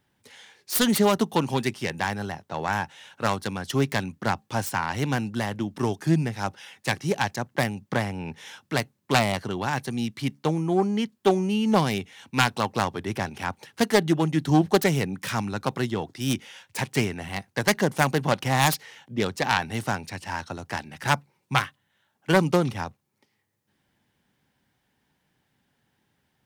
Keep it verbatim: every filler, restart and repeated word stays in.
ซึ่งเชื่อว่าทุกคนคงจะเขียนได้นั่นแหละแต่ว่าเราจะมาช่วยกันปรับภาษาให้มันแปลดูโปรขึ้นนะครับจากที่อาจจะแปลงแปลงแปลกแปลกหรือว่าอาจจะมีผิดตรงนู้นนิดตรงนี้หน่อยมาเกลาๆไปด้วยกันครับถ้าเกิดอยู่บน YouTube ก็จะเห็นคำแล้วก็ประโยคที่ชัดเจนนะฮะแต่ถ้าเกิดฟังเป็นพอดแคสต์เดี๋ยวจะอ่านให้ฟังช้าๆก็แล้วกันนะครับมาเริ่มต้นครับ